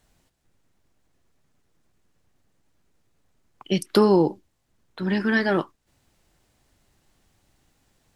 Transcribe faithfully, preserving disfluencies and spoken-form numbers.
えっと、どれぐらいだろう。